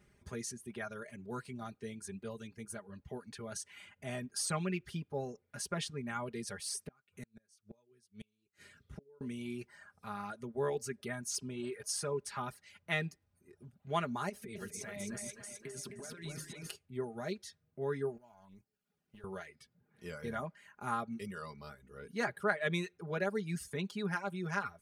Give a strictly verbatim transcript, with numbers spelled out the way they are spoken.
places together and working on things and building things that were important to us. And so many people, especially nowadays, are stuck in this woe is me, poor me, uh, the world's against me. It's so tough. And one of my favorite sayings is, whether you think you're right or you're wrong, you're right. Yeah, you yeah. know, um, in your own mind, right? Yeah, correct. I mean, whatever you think you have, you have.